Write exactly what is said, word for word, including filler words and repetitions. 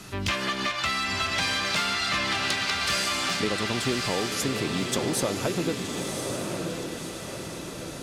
美國總統川普星期二早上喺佢嘅